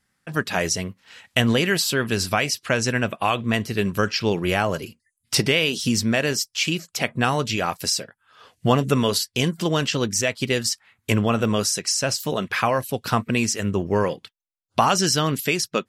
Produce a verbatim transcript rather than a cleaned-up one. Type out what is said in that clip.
advertising and later served as vice president of augmented and virtual reality. Today, he's Meta's chief technology officer, one of the most influential executives in one of the most successful and powerful companies in the world. Boz's own Facebook